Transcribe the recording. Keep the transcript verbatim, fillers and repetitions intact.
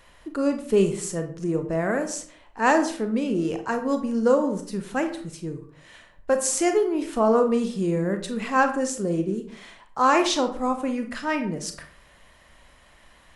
"Good faith," said Bleoberis, "as for me, I will be loath to fight with you. But sithen ye follow me here to have this lady, I shall proffer you kindness.